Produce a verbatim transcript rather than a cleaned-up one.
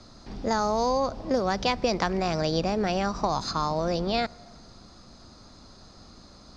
แล้วหรือว่าแกเปลี่ยนตำแหน่งอะไรอย่างนี้ได้ไหมขอเขาอะไรเงี้ย